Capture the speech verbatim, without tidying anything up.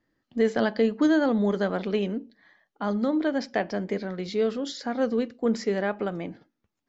Des de la caiguda del Mur de Berlín, el nombre d'estats antireligiosos s'ha reduït considerablement.